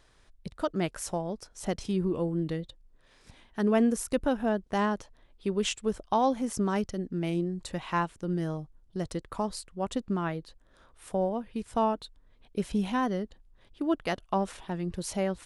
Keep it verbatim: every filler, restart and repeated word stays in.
"It could make salt," said he who owned it. And when the skipper heard that, he wished with all his might and main to have the mill, let it cost what it might, for, he thought, if he had it, he would get off having to sail